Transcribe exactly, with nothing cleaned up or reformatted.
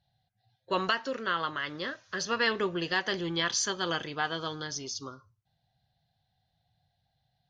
Quan va tornar a Alemanya, es va veure obligat a allunyar-se de l'arribada del nazisme.